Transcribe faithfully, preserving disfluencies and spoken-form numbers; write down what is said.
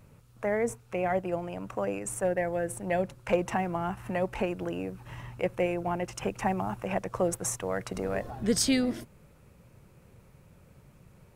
There's, they are the only employees, so there was no paid time off, no paid leave. If they wanted to take time off, they had to close the store to do it. The two